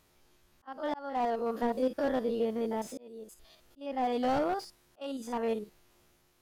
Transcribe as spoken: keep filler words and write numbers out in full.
Ha colaborado con Francisco Rodríguez en las series Tierra de Lobos e Isabel.